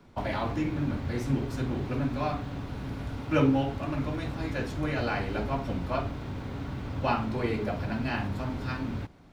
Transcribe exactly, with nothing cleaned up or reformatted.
ไปเอาติ้งมันเหมือนไปสนุกสนุกแล้วมันก็เปลืองงบแล้วมันก็ไม่ค่อยจะช่วยอะไรแล้วก็ผมก็วางตัวเองกับพนักงานค่อนข้าง